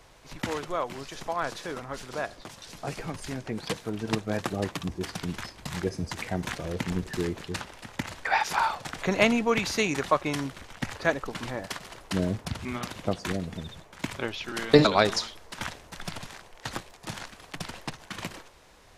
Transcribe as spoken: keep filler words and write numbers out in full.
C four as well. We'll just fire two and hope for the best. I can't see anything except for a little red light in the distance. I'm guessing it's a campfire from the creator. U F O! Can anybody see the fucking technical from here? No. No. Can't see anything. There's the lights.